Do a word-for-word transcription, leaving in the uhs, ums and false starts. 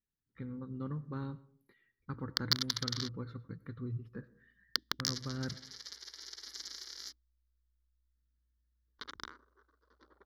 que no, no nos va a aportar mucho al grupo, eso que, que tú dijiste. No nos va a dar